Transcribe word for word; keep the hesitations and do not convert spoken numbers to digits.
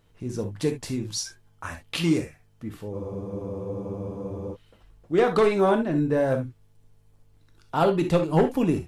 his objectives are clear before. We are going on, and uh, I'll be talking, hopefully,